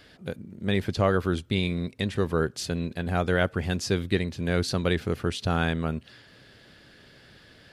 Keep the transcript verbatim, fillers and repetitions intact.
many photographers being introverts and, and how they're apprehensive getting to know somebody for the first time. And